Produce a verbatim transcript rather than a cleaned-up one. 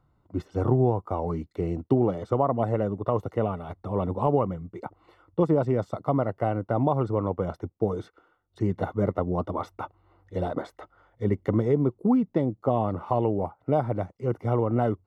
mistä se ruoka oikein tulee. Se on varmaan heille joku taustakelana, että ollaan niin kuin avoimempia. Tosiasiassa kamera käännetään mahdollisimman nopeasti pois siitä verta vuotavasta eläimestä. Eli me emme kuitenkaan halua nähdä, eivätkä halua näyttää